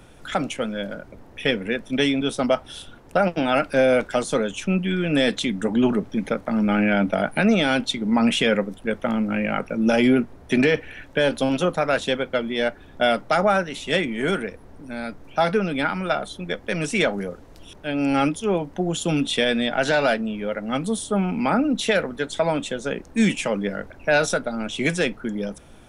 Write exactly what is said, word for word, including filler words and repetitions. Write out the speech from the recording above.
감촌의 페브릿 근데 인도 삼바 땅 가서라 충두네 지 로글로 빈다 땅나야다 아니야 지금 망시여부터 땅나야다 라유 근데 배 점수 타다 셰베까리아 따바디 셰유레 하도는 게 아무라 순게 빼면서요 안주 부숨 전에 아자라니요 안주 숨 만체로 저 차롱체서 유초리아 해서 당 시그제 클리아